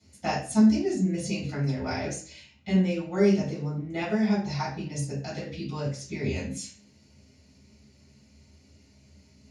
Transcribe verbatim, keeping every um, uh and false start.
that something is missing from their lives, and they worry that they will never have the happiness that other people experience.